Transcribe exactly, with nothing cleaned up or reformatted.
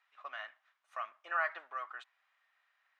Clement from Interactive Brokers.